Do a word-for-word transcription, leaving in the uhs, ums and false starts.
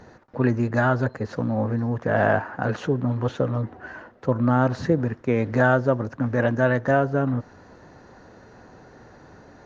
quelli di Gaza che sono venuti a, al sud non possono tornarsi perché Gaza, per andare a Gaza